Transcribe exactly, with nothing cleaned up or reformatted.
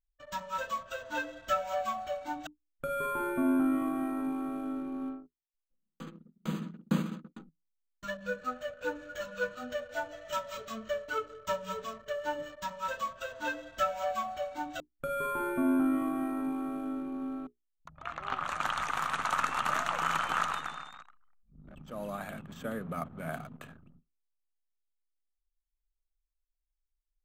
That's all I have to say about that.